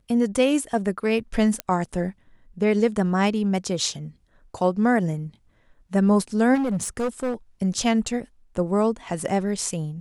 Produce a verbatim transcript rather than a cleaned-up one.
In the days of the great Prince Arthur, there lived a mighty magician called Merlin, the most learned and skillful enchanter the world has ever seen.